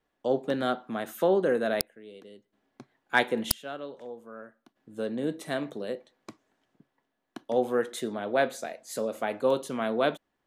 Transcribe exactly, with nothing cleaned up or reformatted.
open up my folder that I created, I can shuttle over the new template over to my website. So if I go to my website,